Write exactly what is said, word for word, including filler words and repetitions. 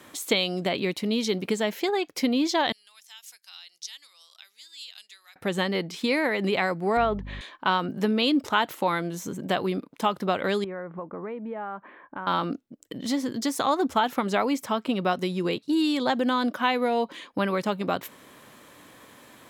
interesting that you're Tunisian, because I feel like Tunisia and North Africa in general are really underrepresented here in the Arab world. Um, the main platforms that we talked about earlier, Vogue Arabia, um, just just all the platforms are always talking about the U A E, Lebanon, Cairo, when we're talking about